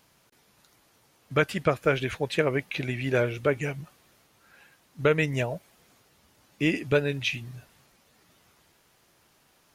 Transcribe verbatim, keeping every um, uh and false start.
Bati partage les frontières avec les villages Bagam, Bamenyan et Banenjin.